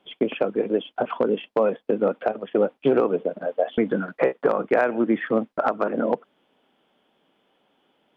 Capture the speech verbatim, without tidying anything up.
که شاگردش از خودش با استعدادتر باشه و جلو بزنه ازش. میدونم ادعاگر بود ایشون، اولین